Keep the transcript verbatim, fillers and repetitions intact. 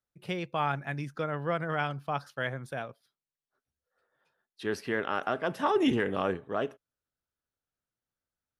cape on and he's going to run around Foxborough himself. Cheers, Kieran. I, I'm telling you here now, right?